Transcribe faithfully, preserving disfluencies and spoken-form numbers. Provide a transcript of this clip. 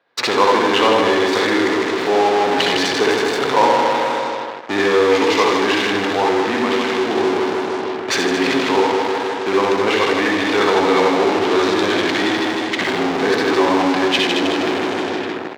J'avais déjà mes séries de fois, j'ai essayé, et cetera. Et euh, je suis arrivé, j'ai fait une fois avec lui, moi j'ai fait pour euh, essayer des films, tu vois. Et le lendemain, je suis arrivé, il était là, on est là en gros, je dis vas-y, viens, j'ai des filles, je fais mon test, et là, on est chez nous.